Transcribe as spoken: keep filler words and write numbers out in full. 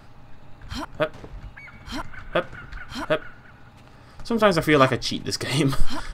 Hup. Hup. Hup. Sometimes I feel like I cheat this game.